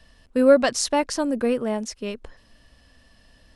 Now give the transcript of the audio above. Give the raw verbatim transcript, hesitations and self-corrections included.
We were but specks on the great landscape.